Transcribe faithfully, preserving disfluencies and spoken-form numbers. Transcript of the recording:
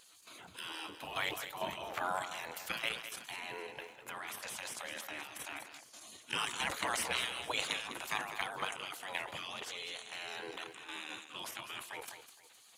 The boys go over and fight, and the rest is history, as they all say. Uh, and of course now we have the federal government offering an apology and uh, also offering